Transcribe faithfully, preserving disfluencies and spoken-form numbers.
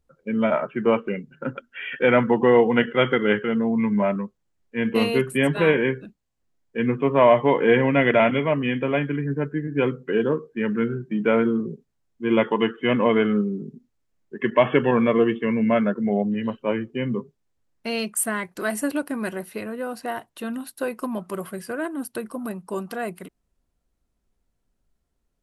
en la situación. Era un poco un extraterrestre, no un humano. Entonces siempre es, Exacto. en nuestro trabajo es una gran herramienta la inteligencia artificial, pero siempre necesita del- de la corrección o del, de que pase por una revisión humana, como vos misma estabas diciendo. Exacto, a eso es lo que me refiero yo. O sea, yo no estoy como profesora, no estoy como en contra de que